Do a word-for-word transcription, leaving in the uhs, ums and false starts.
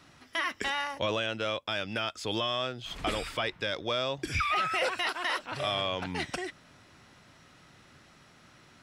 Orlando, I am not Solange. I don't fight that well. um,